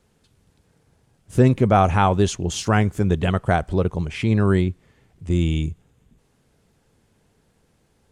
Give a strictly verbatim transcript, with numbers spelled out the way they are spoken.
Think about how this will strengthen the Democrat political machinery, the